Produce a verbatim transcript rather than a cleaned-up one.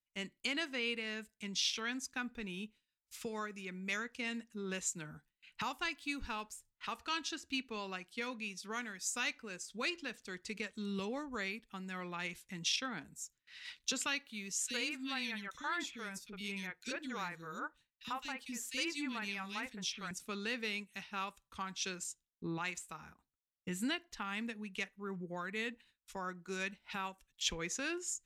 an innovative insurance company for the American listener. Health I Q helps health-conscious people like yogis, runners, cyclists, weightlifters to get lower rate on their life insurance. Just like you save money on your car insurance for being a good driver, Health I Q saves you money on life insurance for living a health-conscious lifestyle. Isn't it time that we get rewarded for our good health choices?